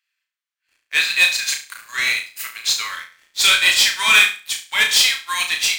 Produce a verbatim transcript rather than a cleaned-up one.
It's, it's, it's a great flipping story. So and she wrote it, when she wrote it, she